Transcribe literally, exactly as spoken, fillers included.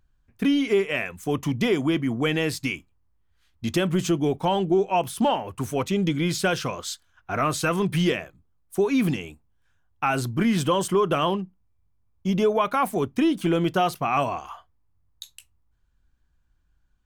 three a m for today wey be Wednesday. The temperature go come go up small to fourteen degrees Celsius around seven p m for evening. As breeze don slow down, e dey waka for three kilometers per hour.